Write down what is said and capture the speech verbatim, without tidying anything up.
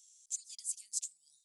Truly it is against rule.